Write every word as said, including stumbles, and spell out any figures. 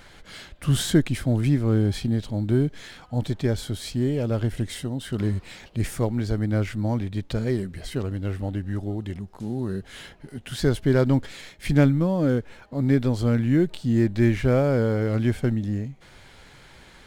Tous ceux qui font vivre Ciné trente-deux ont été associés à la réflexion sur les, les formes, les aménagements, les détails, et bien sûr l'aménagement des bureaux, des locaux, euh, tous ces aspects-là. Donc finalement, euh, on est dans un lieu qui est déjà euh, un lieu familier.